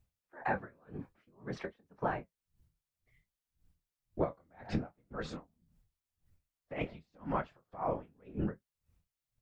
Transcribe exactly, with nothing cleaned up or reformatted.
for everyone. Fuel restrictions apply. Welcome back to Nothing Personal. Thank you so much for following, rating,